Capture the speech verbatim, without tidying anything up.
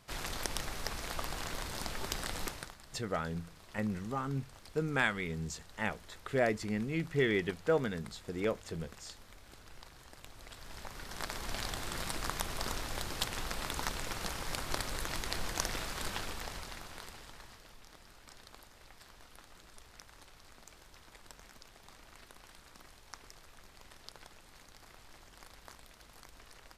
to Rome and run the Marians out, creating a new period of dominance for the Optimates.